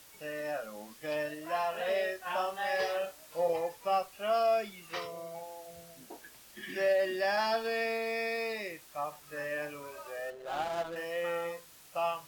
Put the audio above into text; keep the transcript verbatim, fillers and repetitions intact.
terre auquel l'arrête ta mère, oh pas trahison. De l'arrêt, par terre, de l'arrêt, par